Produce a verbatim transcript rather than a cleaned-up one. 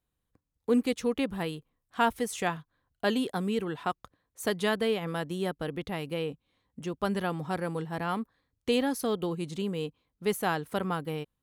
ان کے چھوٹے بھائی حافظ شاہ علی امیر الحق سجادہ عمادیہ پر بٹھائے گئے جو پندرہ محرم الحرام تیرہ سو دو ہجری میں وصال فرما گئے ۔